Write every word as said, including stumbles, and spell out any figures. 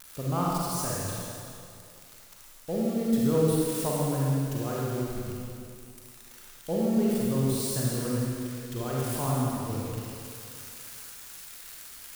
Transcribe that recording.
The Master said, "Only to those following do I open. Only to those centering do I find way."